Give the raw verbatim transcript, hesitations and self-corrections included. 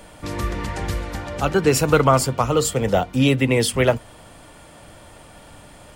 අද දෙසැම්බර් මාසේ පහළොස්වැනිදා ඊයේ දිනේ ශ්‍රී ලංකා